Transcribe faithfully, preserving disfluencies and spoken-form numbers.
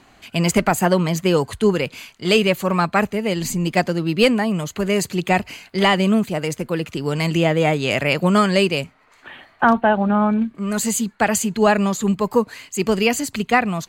en este pasado mes de octubre. Leire forma parte del Sindicato de Vivienda y nos puede explicar la denuncia de este colectivo en el día de ayer. Egunon, Leire. Aupa, egunon. No sé si para situarnos un poco, si podrías explicarnos